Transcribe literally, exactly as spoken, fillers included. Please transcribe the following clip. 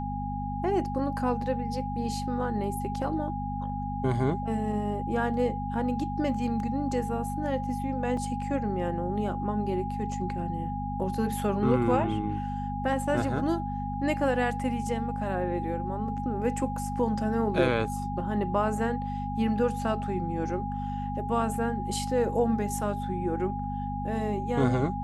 Evet, bunu kaldırabilecek bir işim var neyse ki ama Hı hı. eee, yani hani gitmediğim günün cezasını ertesi gün ben çekiyorum yani onu yapmam gerekiyor çünkü hani ortada bir sorumluluk var. Hmm. Ben Hı sadece hı. bunu ne kadar erteleyeceğime karar veriyorum, anladın mı? Ve çok spontane oluyor bu Evet. konuda. Hani bazen yirmi dört saat uyumuyorum. E bazen işte on beş saat uyuyorum. E, Hı yani hı.